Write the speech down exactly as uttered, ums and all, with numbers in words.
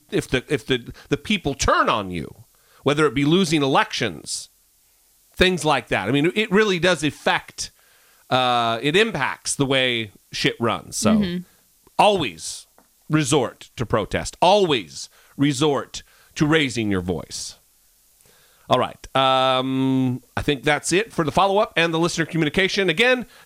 if the if the, the people turn on you, whether it be losing elections, things like that. I mean, it really does affect, uh, it impacts the way shit runs. So mm-hmm. always resort to protest. Always resort to raising your voice. All right. Um, I think that's it for the follow-up and the listener communication. Again,